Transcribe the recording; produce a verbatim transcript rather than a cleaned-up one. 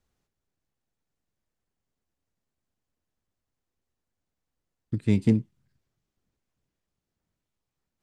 Ok, ¿quién?